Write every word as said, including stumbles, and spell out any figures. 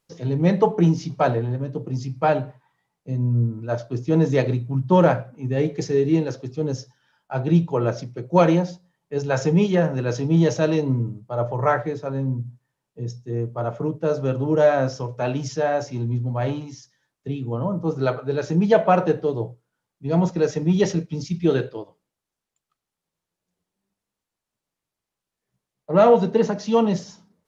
elemento principal, el elemento principal en las cuestiones de agricultura, y de ahí que se deriven las cuestiones agrícolas y pecuarias, es la semilla. De la semilla salen para forraje, salen este, para frutas, verduras, hortalizas y el mismo maíz, trigo, ¿no? Entonces, de la, de la semilla parte todo. Digamos que la semilla es el principio de todo. Hablábamos de tres acciones.